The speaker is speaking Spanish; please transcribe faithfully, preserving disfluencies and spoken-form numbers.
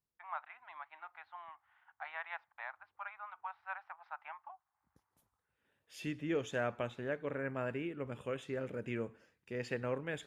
En Madrid, me imagino que es un... ¿Hay áreas verdes por ahí donde puedes hacer este pasatiempo? Sí, tío, o sea, para salir a correr en Madrid, lo mejor es ir al Retiro, que es enorme, es